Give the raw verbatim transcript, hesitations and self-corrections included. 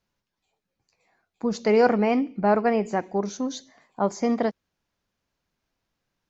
Posteriorment va organitzar cursos als centres